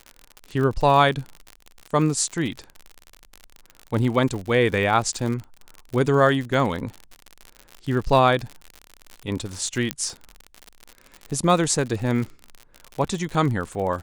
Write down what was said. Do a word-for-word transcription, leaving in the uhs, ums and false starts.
He replied, "From the street." When he went away, they asked him, "Whither are you going?" He replied, "Into the streets." His mother said to him, "What did you come here for?"